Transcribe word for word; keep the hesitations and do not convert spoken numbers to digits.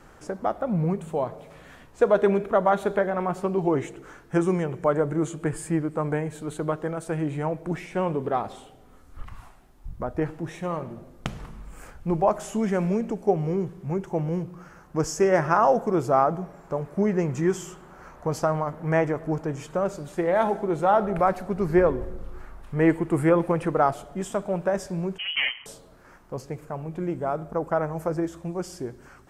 Você bata muito forte. Se você bater muito para baixo, você pega na maçã do rosto. Resumindo, pode abrir o supercílio também, se você bater nessa região, puxando o braço. Bater puxando. No boxe sujo é muito comum, muito comum, você errar o cruzado, então cuidem disso. Quando sai uma média curta distância, você erra o cruzado e bate o cotovelo. Meio cotovelo com o antebraço. Isso acontece muito. Então você tem que ficar muito ligado para o cara não fazer isso com você.